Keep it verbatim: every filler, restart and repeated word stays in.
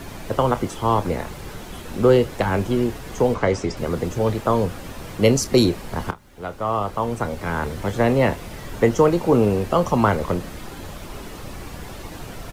และต้องรับผิดชอบเนี่ยด้วยการที่ช่วงไครซิสเนี่ยมันเป็นช่วงที่ต้องเน้นสปีดนะครับแล้วก็ต้องสั่งการเพราะฉะนั้นเนี่ยเป็นช่วงที่คุณต้องคอมมานด์กับคน